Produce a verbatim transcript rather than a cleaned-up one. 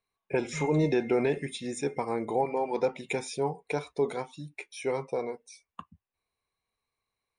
Elle fournit des données utilisées par un grand nombre d'applications cartographiques sur Internet.